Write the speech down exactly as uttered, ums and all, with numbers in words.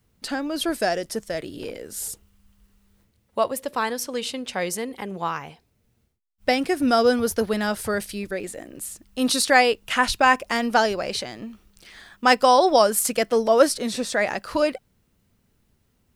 Term was reverted to thirty years. What was the final solution chosen and why? Bank of Melbourne was the winner for a few reasons: interest rate, cashback and valuation. My goal was to get the lowest interest rate I could